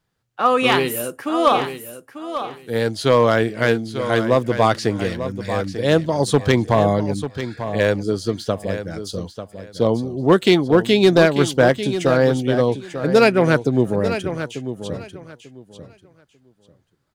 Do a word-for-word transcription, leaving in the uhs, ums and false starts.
Oh yes, oh, cool, oh, yes. cool. And so I, I, and so I, I love the boxing I, game, I and, the boxing and, and also and, ping pong, and also ping pong, and, and some stuff like that. So, stuff like so, that. so working, so working in that working, respect working to try and you know, and then I don't have to move around. Then I don't have to move around.